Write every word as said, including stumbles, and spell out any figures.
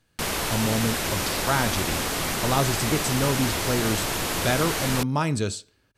a moment of tragedy, allows us to get to know these players better and reminds us